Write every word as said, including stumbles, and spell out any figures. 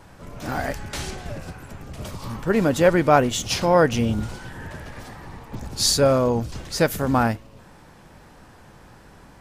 Alright. Pretty much everybody's charging. So, except for my